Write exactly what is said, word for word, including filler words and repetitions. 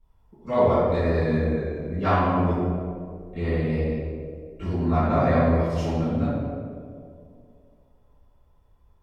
Valla eee, yağmurlu eee, durumlarda, yağmurlu hafta sonlarında